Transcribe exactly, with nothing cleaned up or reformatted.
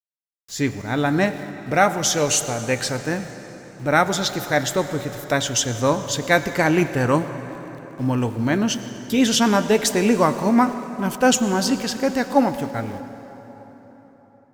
Σίγουρα, αλλά ναι, μπράβο σε όσους το αντέξατε, μπράβο σας και ευχαριστώ που έχετε φτάσει ως εδώ, σε κάτι καλύτερο, ομολογουμένως, και ίσως αν αντέξετε λίγο ακόμα, να φτάσουμε μαζί και σε κάτι ακόμα πιο καλό.